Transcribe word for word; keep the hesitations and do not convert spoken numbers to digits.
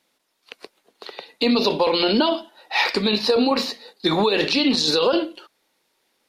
Imḍebbren-nneɣ ḥekmen tamurt deg werǧin zedɣen